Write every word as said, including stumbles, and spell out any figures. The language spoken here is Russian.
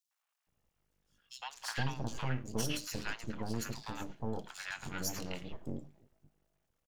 Он прошел вдоль стеклянных полок, глядывая вверху.